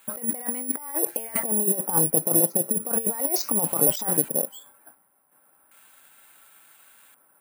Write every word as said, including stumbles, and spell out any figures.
temperamental era temido tanto por los equipos rivales como por los árbitros.